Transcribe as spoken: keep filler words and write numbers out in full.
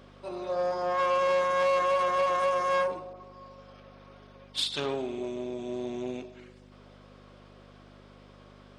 الله استووا